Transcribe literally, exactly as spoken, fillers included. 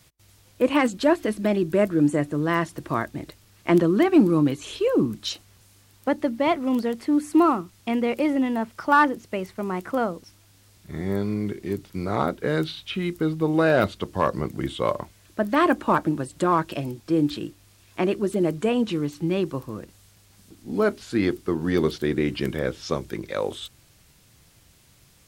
It has just as many bedrooms as the last apartment, and the living room is huge. But the bedrooms are too small, and there isn't enough closet space for my clothes. And it's not as cheap as the last apartment we saw. But that apartment was dark and dingy, and it was in a dangerous neighborhood. Let's see if the real estate agent has something else.